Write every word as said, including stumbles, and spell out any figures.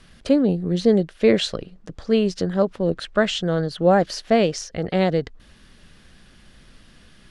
Toomey resented fiercely the pleased and hopeful expression on his wife's face and added,